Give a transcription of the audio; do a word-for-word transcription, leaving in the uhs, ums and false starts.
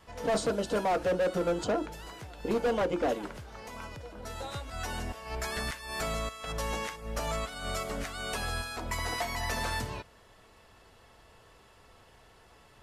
First सेमेस्टरमा अध्ययनरत हुनुहुन्छ rhythm अधिकारी।